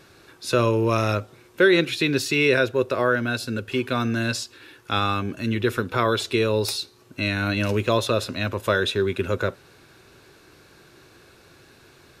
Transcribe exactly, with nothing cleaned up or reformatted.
So uh, very interesting to see. It has both the R M S and the peak on this, um, and your different power scales. And you know, we can also have some amplifiers here we could hook up.